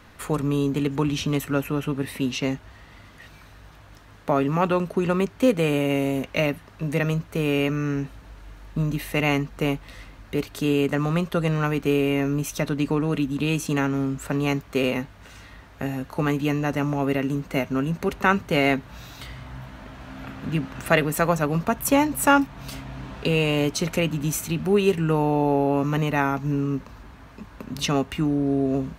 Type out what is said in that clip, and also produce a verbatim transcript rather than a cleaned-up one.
formi delle bollicine sulla sua superficie. Poi il modo in cui lo mettete è veramente mh, indifferente, perché dal momento che non avete mischiato dei colori di resina non fa niente eh, come vi andate a muovere all'interno. L'importante è di fare questa cosa con pazienza e cercare di distribuirlo in maniera mh, diciamo più